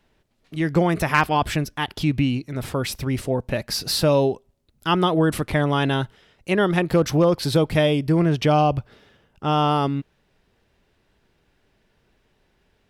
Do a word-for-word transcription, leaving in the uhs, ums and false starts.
you're going to have options at Q B in the first three, four picks. So I'm not worried for Carolina. Interim head coach Wilks is okay, doing his job. Um,